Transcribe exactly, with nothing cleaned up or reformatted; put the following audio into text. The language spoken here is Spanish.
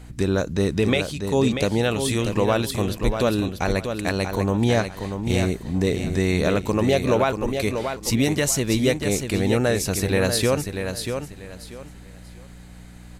de, la, de, de México de, de y México, también a los hijos globales con respecto al, a, la, a la economía, eh, de, de, a la economía global, porque si bien ya se veía que, que venía una desaceleración,